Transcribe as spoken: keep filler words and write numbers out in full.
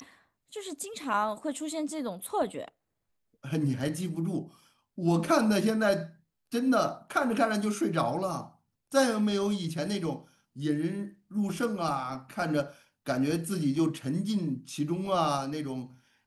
就是经常会出现这种错觉。你还记不住？我看的现在真的看着看着就睡着了，再也没有以前那种引人入胜啊，看着感觉自己就沉浸其中啊那种。